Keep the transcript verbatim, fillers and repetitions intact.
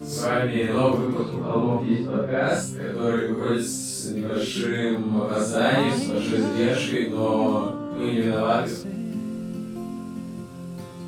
С вами новый выпуск «Уголовный подкаст», который выходит с небольшим опозданием, с большой задержкой, но мы не виноваты.